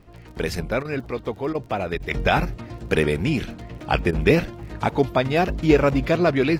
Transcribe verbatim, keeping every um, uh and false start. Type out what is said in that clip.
Presentaron el protocolo para detectar, prevenir, atender, acompañar y erradicar la violencia